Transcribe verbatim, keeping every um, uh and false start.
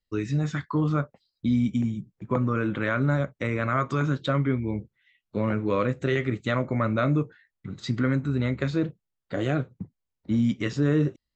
dicen esas cosas y, y- y cuando el Real na- eh, ganaba todas esas Champions con, con el jugador estrella Cristiano comandando, simplemente tenían que hacer callar. Y ese es